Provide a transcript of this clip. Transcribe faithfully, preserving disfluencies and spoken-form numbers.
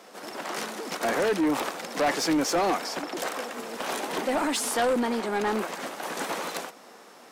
I heard you practicing the songs. There are so many to remember.